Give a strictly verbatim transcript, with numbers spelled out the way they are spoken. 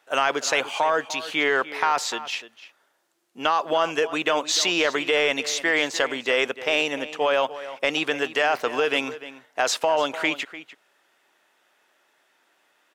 and I would say hard to hear passage, not one that we don't see every day and experience every day, the pain and the toil and even the death of living as fallen creatures.